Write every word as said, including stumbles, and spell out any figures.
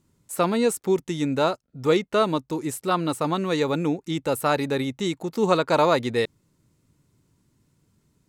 ಸಮಯಸ್ಫೂರ್ತಿಯಿಂದ ದ್ವೈತ ಮತ್ತು ಇಸ್ಲಾಂನ ಸಮನ್ವಯವನ್ನು ಈತ ಸಾರಿದ ರೀತಿ ಕುತೂಹಲಕರವಾಗಿದೆ.